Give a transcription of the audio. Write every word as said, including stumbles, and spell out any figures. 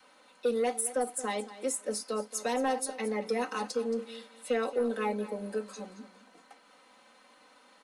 In letzter Zeit ist es dort zweimal zu einer derartigen Verunreinigung gekommen.